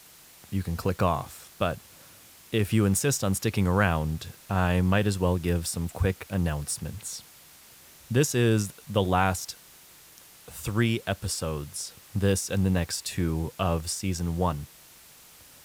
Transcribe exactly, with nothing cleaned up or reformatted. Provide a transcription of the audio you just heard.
you can click off, but if you insist on sticking around, I might as well give some quick announcements. This is the last three episodes, this and the next two, of Season one.